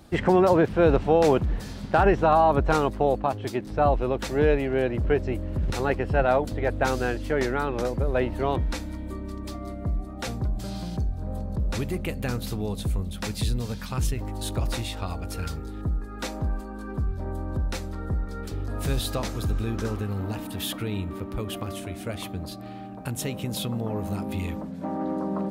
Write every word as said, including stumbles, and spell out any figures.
Just come a little bit further forward. That is the harbour town of Port Patrick itself. It looks really, really pretty. And like I said, I hope to get down there and show you around a little bit later on. We did get down to the waterfront, which is another classic Scottish harbour town. First stop was the blue building on left of screen for post-match refreshments and taking some more of that view.